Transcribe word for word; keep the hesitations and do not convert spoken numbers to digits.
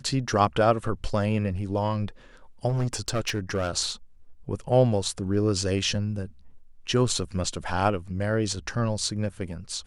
He dropped out of her plane, and he longed only to touch her dress, with almost the realization that Joseph must have had of Mary's eternal significance.